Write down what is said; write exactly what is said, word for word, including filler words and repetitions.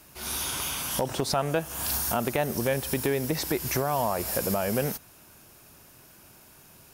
orbital sander, and again we're going to be doing this bit dry at the moment.